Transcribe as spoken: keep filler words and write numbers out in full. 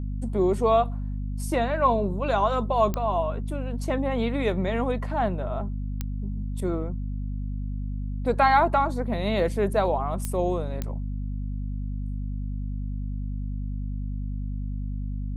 比如说写那种无聊的报告，就是千篇一律，也没人会看的，就对大家当时肯定也是在网上搜的那种。